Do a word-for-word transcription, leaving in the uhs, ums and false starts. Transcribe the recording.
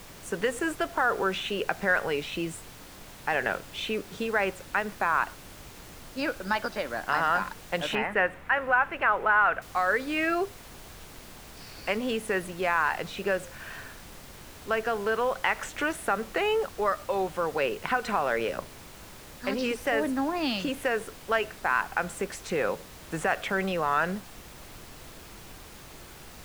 So this is the part where she, apparently she's, I don't know, she he writes, I'm fat. You, Michael J. wrote, I'm uh-huh. fat. And okay. she says, I'm laughing out loud. Are you? And he says, yeah. And she goes, like a little extra something or overweight? How tall are you? God, and he says, so annoying. He says, like fat. I'm six two. Does that turn you on?